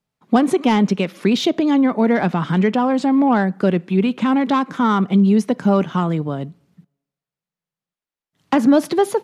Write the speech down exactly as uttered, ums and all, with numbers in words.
Once again, to get free shipping on your order of one hundred dollars or more, go to beauty counter dot com and use the code Hollywood. As most of us have